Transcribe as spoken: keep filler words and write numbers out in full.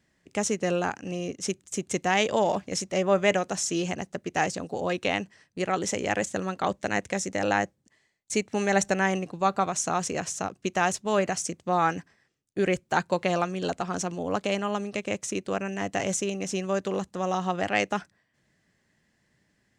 käsitellä, niin sit, sit sitä ei ole. Ja sitten ei voi vedota siihen, että pitäisi jonkun oikean virallisen järjestelmän kautta näitä käsitellä. Sitten mun mielestä näin niin kuin vakavassa asiassa pitäisi voida sitten vaan yrittää kokeilla millä tahansa muulla keinolla, minkä keksii tuoda näitä esiin. Ja siinä voi tulla tavallaan havereita.